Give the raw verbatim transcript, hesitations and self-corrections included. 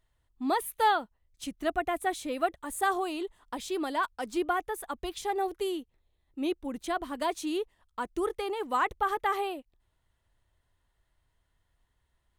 मस्त! चित्रपटाचा शेवट असा होईल अशी मला अजिबातच अपेक्षा नव्हती. मी पुढच्या भागाची आतुरतेने वाट पाहत आहे.